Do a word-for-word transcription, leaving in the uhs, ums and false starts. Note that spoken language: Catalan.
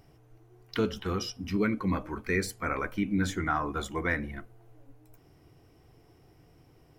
Tots dos juguen com a porters per a l'equip nacional d'Eslovènia.